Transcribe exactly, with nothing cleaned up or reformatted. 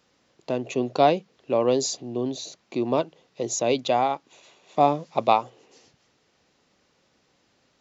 Tan Choo Kai Laurence Nunns Guillemard and Syed Jaafar Albar